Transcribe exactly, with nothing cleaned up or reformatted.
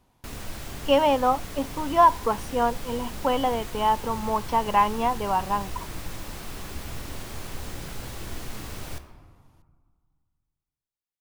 Quevedo estudió actuación en la Escuela de Teatro Mocha Graña de Barranco.